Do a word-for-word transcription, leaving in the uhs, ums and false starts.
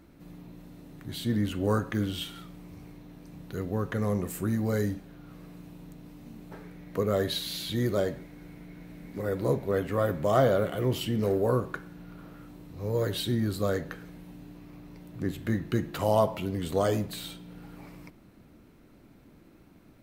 You see these workers, they're working on the freeway, but I see, like, when I look, when I drive by, I, I don't see no work. All I see is like these big, big tops and these lights.